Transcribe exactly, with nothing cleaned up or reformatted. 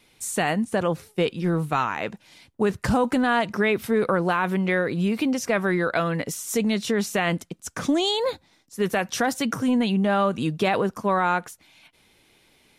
scents that'll fit your vibe. With coconut, grapefruit, or lavender, you can discover your own signature scent. It's clean, so it's that trusted clean that you know that you get with Clorox.